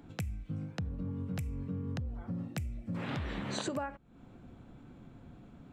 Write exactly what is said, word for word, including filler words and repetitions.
सुबह